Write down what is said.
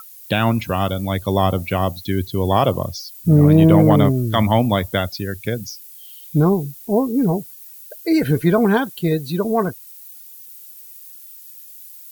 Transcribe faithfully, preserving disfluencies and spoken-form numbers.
downtrodden like a lot of jobs do to a lot of us. You know, mm. and you don't want to come home like that to your kids. No. Or, you know, if, if you don't have kids, you don't want to